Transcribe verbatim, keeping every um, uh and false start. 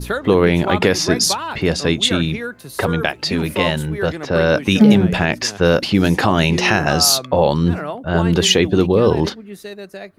exploring, I guess it's P S H E coming back to again, but uh, the impact that humankind has on um, the shape of the world. Would you say that's accurate?